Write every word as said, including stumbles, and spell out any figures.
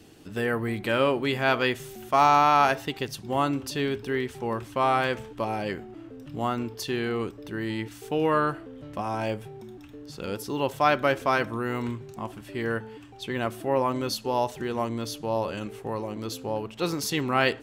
There we go. We have a five, I think it's one, two, three, four, five by one, two, three, four, five. So it's a little five by five room off of here. So you're gonna have four along this wall, three along this wall, and four along this wall, which doesn't seem right.